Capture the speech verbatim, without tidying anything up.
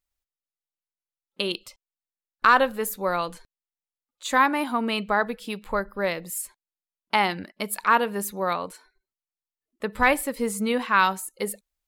eight. Out of this world. Try my homemade barbecue pork ribs. M. It's out of this world. The price of his new house is